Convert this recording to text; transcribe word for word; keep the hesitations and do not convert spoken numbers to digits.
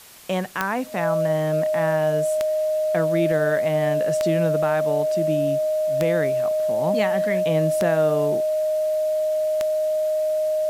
And I found them as a reader and a student of the Bible to be very helpful. Yeah, agree. And so